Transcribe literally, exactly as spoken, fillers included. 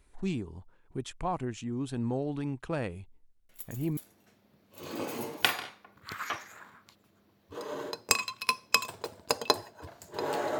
wheel which potters use in molding clay, and he